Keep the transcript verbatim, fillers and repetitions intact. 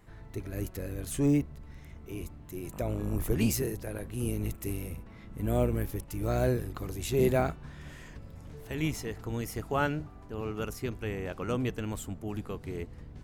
tecladista de Bersuit. Este, estamos muy felices de estar aquí en este enorme festival, el Cordillera. Felices, como dice Juan, de volver siempre a Colombia. Tenemos un público que